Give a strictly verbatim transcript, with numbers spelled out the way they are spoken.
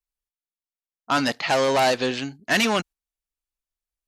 on the Telelive Vision. Anyone